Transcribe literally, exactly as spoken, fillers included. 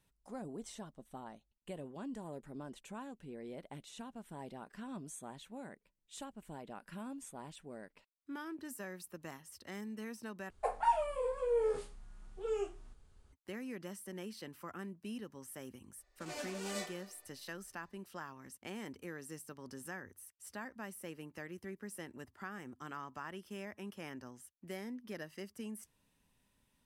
grow with Shopify. Get a one dollar per month trial period at shopify.com slash work. Shopify.com slash work. Mom deserves the best, and there's no better. They're your destination for unbeatable savings. From premium gifts to show-stopping flowers and irresistible desserts. Start by saving thirty-three percent with Prime on all body care and candles. Then get a fifteen...